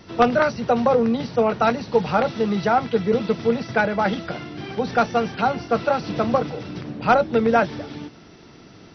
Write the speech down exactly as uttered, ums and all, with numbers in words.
पंद्रह सितंबर उन्नीस सौ अड़तालीस को भारत ने निजाम के विरुद्ध पुलिस कार्यवाही कर उसका संस्थान सत्रह सितंबर को भारत में मिला लिया।